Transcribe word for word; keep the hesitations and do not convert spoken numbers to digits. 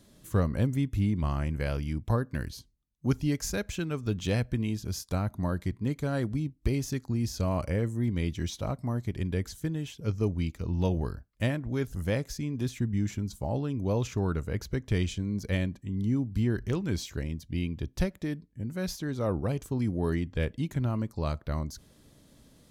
from M V P Mine Value Partners. With the exception of the Japanese stock market Nikkei, we basically saw every major stock market index finish the week lower. And with vaccine distributions falling well short of expectations and new beer illness strains being detected, investors are rightfully worried that economic lockdowns